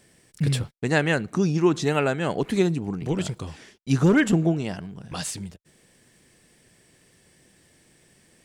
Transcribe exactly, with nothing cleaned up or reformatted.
그렇죠. 음. 왜냐하면 그 이로 진행하려면 어떻게 되는지 모르니까. 모르니까. 이거를 전공해야 하는 거예요. 맞습니다.